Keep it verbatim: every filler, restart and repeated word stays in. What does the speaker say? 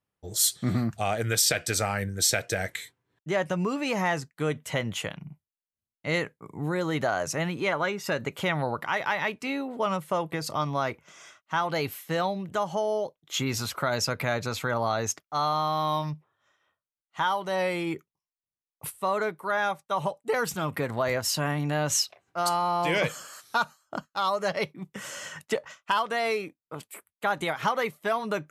mm-hmm. uh, in the set design and the set deck. Yeah, the movie has good tension. It really does. And yeah, like you said, the camera work. I I, I do want to focus on like how they filmed the whole Jesus Christ, okay, I just realized. Um how they photographed the whole there's no good way of saying this. Um, do it. How they how they God damn how they filmed the